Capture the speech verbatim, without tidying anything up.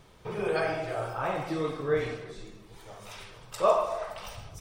Good, how are you, John? I am doing great.